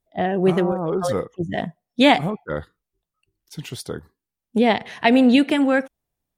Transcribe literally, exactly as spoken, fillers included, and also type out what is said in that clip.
uh, with oh, a working holiday visa. Yeah. Okay. It's interesting. Yeah. I mean, you can work